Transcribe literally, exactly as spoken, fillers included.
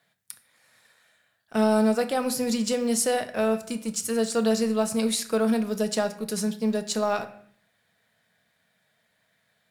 Uh, no tak já musím říct, že mně se uh, v té tyčce začalo dařit vlastně už skoro hned od začátku, co jsem s tím začala